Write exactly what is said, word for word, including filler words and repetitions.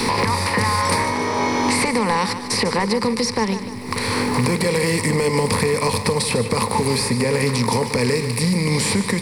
C'est dans l'art sur Radio Campus Paris. Deux galeries humaines montrées. Hortense, tu as parcouru ces galeries du Grand Palais. Dis-nous ce que